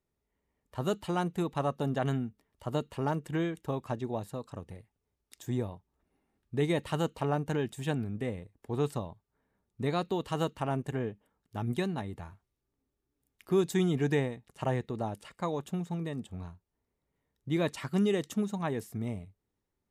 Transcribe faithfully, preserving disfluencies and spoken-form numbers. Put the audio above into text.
다섯 탈란트 받았던 자는 다섯 탈란트를 더 가지고 와서 가로되 주여 내게 다섯 탈란트를 주셨는데 보소서 내가 또 다섯 탈란트를 남겼나이다. 그 주인이 이르되 잘하였도다 착하고 충성된 종아 네가 작은 일에 충성하였음에